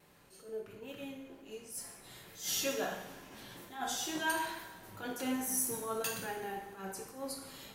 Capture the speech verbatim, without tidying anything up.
going to be needing is sugar. Now sugar contains smaller finer particles